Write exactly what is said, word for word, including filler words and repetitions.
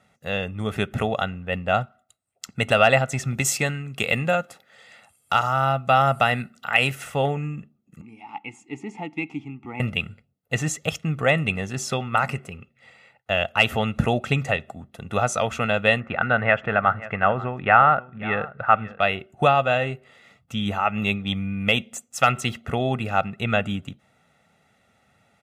äh, nur für Pro-Anwender. Mittlerweile hat sich es ein bisschen geändert, aber beim iPhone, ja, es, es ist halt wirklich ein Branding. Es ist echt ein Branding, es ist so Marketing. Äh, iPhone Pro klingt halt gut. Und du hast auch schon erwähnt, die anderen Hersteller machen es genauso. Ja, wir haben es bei Huawei, die haben irgendwie Mate zwanzig Pro, die haben immer die, die